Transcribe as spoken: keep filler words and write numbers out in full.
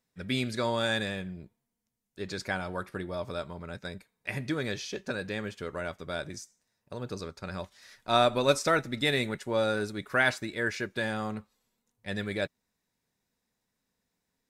the beams going, and it just kind of worked pretty well for that moment, I think. And doing a shit ton of damage to it right off the bat. These elementals have a ton of health. Uh, but let's start at the beginning, which was we crashed the airship down, and then we got